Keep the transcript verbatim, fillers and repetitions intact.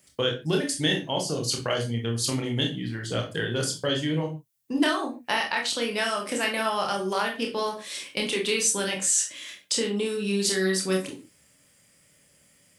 But Linux Mint also surprised me. There were so many Mint users out there. Did that surprise you at all? No, actually, no, because I know a lot of people introduce Linux to new users with